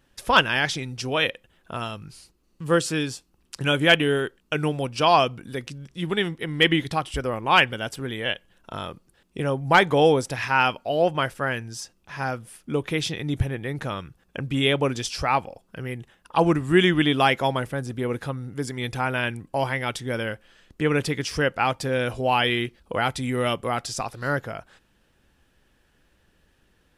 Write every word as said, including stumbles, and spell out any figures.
it's fun. I actually enjoy it. Um, versus, you know, if you had your a normal job, like you wouldn't even, maybe you could talk to each other online, but that's really it. Um, you know, my goal is to have all of my friends have location independent income and be able to just travel. I mean, I would really, really like all my friends to be able to come visit me in Thailand, all hang out together, be able to take a trip out to Hawaii or out to Europe or out to South America.